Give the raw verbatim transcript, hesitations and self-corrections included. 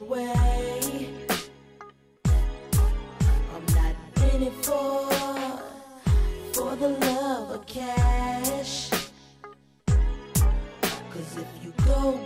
way. I'm not in it for for the love of cash, 'cause if you go